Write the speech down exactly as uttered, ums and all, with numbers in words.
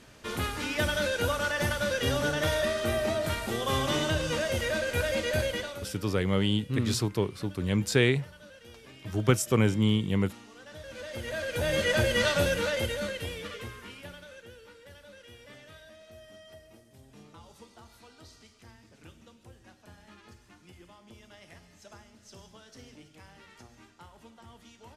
Prostě to zajímavý, hmm. takže jsou to, jsou to Němci, vůbec to nezní Němec.